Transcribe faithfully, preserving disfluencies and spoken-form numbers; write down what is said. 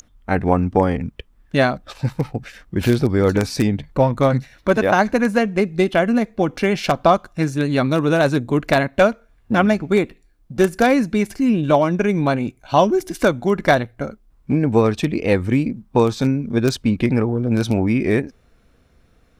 at one point. Yeah. Which is the weirdest scene. Conquer. But the yeah. fact that is that they, they try to like portray Shatak, his younger brother, as a good character. And mm. I'm like, wait, this guy is basically laundering money. How is this a good character? Virtually every person with a speaking role in this movie is